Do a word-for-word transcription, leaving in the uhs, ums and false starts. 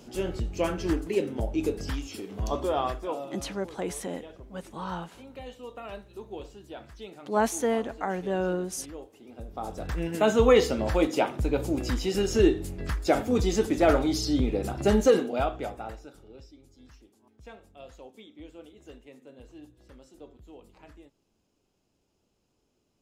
真的只专注练某一个肌群吗？哦，对啊，这种。And to replace it with love. Blessed are those. 平衡发展。嗯。但是为什么会讲这个腹肌？其实是讲腹肌是比较容易吸引人啊。真正我要表达的是核心肌群，像呃手臂，比如说你一整天真的是什么事都不做，你看电视。